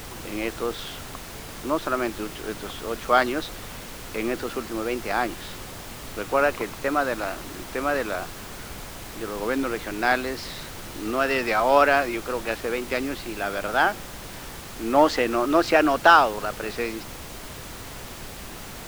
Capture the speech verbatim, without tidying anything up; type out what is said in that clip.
en estos, no solamente estos ocho años, en estos últimos veinte años. Recuerda que el tema de, la, el tema de, la, de los gobiernos regionales no es desde ahora, yo creo que hace veinte años, y la verdad no se, no, no se ha notado la presencia.